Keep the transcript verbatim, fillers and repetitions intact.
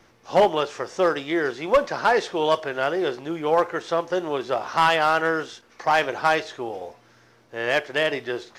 homeless for thirty years. He went to high school up in, I think it was New York or something. It was a high honors private high school. And after that, he just